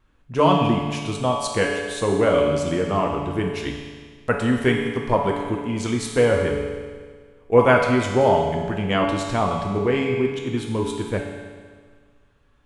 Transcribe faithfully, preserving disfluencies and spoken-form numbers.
John Leech does not sketch so well as Leonardo da Vinci, but do you think that the public could easily spare him? Or that he is wrong in bringing out his talent in the way in which it is most effective?